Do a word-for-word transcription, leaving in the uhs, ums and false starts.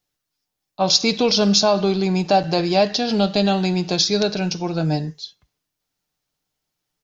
Els títols amb saldo il·limitat de viatges no tenen limitació de transbordaments.